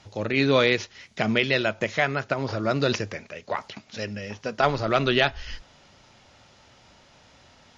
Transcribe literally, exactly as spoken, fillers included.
corrido es Camelia la Tejana, estamos hablando del setenta y cuatro, o sea, estamos hablando ya